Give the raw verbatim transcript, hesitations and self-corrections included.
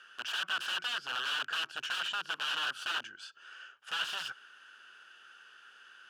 The chapter centers in high concentrations of N R F soldiers. Forces